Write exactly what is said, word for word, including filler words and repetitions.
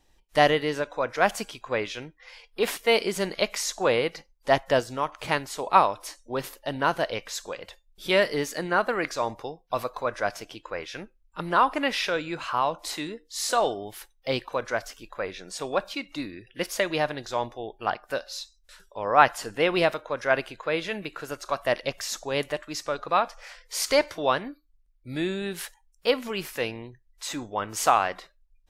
that it is a quadratic equation if there is an x squared that does not cancel out with another x squared. Here is another example of a quadratic equation. I'm now going to show you how to solve a quadratic equation. So what you do, let's say we have an example like this. Alright, so there we have a quadratic equation because it's got that x squared that we spoke about. Step one, move everything to one side.